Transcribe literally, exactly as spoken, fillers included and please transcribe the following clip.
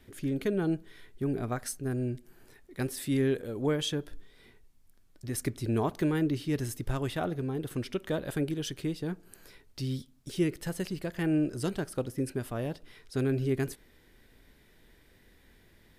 vielen Kindern, jungen Erwachsenen, ganz viel äh, Worship. Es gibt die Nordgemeinde hier, das ist die parochiale Gemeinde von Stuttgart, evangelische Kirche, die hier tatsächlich gar keinen Sonntagsgottesdienst mehr feiert, sondern hier ganz